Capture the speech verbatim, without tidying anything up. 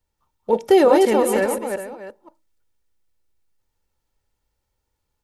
어때요? 재밌어요?